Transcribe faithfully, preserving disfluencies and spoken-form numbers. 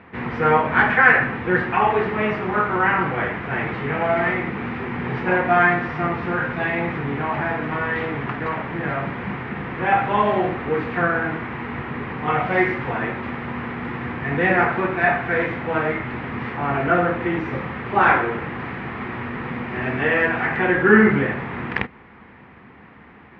So I try to, there's always ways to work around way things, you know what I mean? Instead of buying some certain things and you don't have the money, you don't, you know. That bowl was turned on a faceplate, and then I put that faceplate on another piece of plywood, and then I cut a groove in.